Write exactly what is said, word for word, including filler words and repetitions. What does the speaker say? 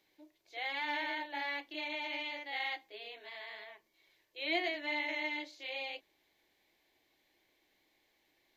Cselekedetté mert, üdvösség